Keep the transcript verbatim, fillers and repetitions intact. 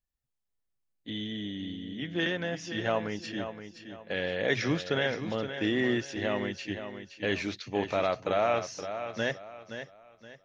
e, e ver, né, se realmente é, é justo, né, manter, se realmente é justo voltar atrás, né?